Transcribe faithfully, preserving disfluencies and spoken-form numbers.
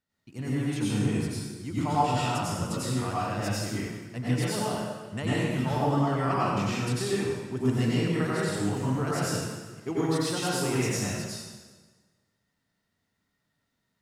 The interviews are news. You call the shots and let's hear podcast here. And guess what? Now you can call them on your auto insurance too, with the Name Your Price tool from Progressive. It works just the way it sounds.